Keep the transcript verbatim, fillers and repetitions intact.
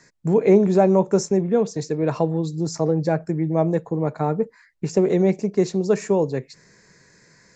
Bu en güzel noktasını biliyor musun? İşte böyle havuzlu, salıncaklı bilmem ne kurmak abi. İşte bu emeklilik yaşımızda şu olacak.